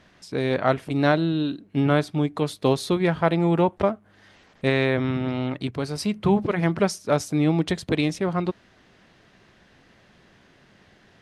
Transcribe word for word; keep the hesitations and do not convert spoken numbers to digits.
Se- al final no es muy costoso viajar en Europa. Em, y pues así, tú, por ejemplo, has, has tenido mucha experiencia viajando.